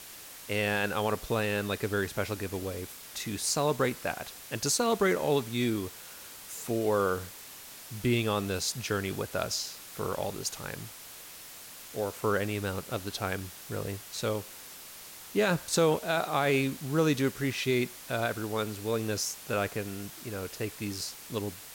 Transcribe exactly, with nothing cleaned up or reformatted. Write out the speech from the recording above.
and I want to plan like a very special giveaway to celebrate that, and to celebrate all of you for being on this journey with us for all this time, or for any amount of the time, really. So yeah, so uh, I really do appreciate uh, everyone's willingness that I can, you know, take these little